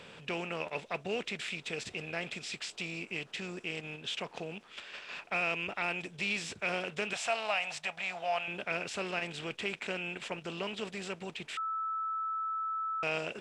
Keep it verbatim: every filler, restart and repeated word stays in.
donor of aborted fetus in nineteen sixty-two in Stockholm. Um, and these, uh, then the cell lines, W one uh, cell lines were taken from the lungs of these aborted fetus. Uh,